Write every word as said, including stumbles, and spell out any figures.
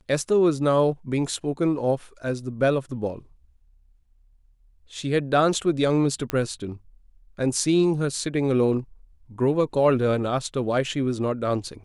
Esther was now being spoken of as the belle of the ball. She had danced with young Mister Preston, and seeing her sitting alone, Grover called her and asked her why she was not dancing.